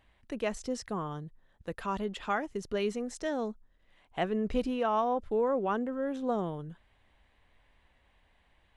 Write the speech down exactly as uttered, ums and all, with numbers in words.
The guest is gone, the cottage hearth is blazing still. Heaven pity all poor wanderers lone.